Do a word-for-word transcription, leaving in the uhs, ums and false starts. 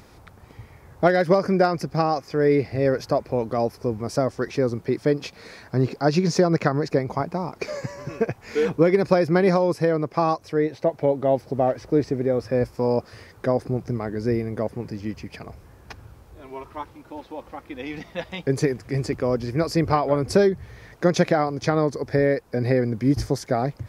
Right guys, welcome down to part three here at Stockport Golf Club. Myself, Rick Shields and Pete Finch, and you, as you can see on the camera, it's getting quite dark. We're going to play as many holes here on the part three at Stockport Golf Club, our exclusive videos here for Golf Monthly magazine and Golf Monthly's YouTube channel. And what a cracking course, what a cracking evening, eh? Isn't it, isn't it gorgeous? If you've not seen part one and two, go and check it out on the channels up here and here in the beautiful sky.